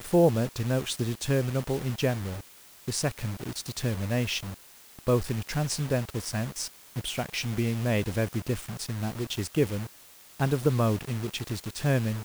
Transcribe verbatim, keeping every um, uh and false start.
The former denotes the determinable in general, the second its determination, both in a transcendental sense, abstraction being made of every difference in that which is given, and of the mode in which it is determined,